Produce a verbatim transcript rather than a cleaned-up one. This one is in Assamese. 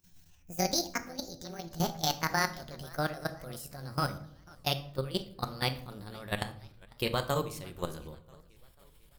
যদি আপুনি ইতিমধ্যে এটা বা ততোধিকৰ লগত পৰিচিত নহয়, এক ত্বৰিত অনলাইন সন্ধানৰ দ্বাৰা কেইবাটাও বিচাৰি পোৱা যাব।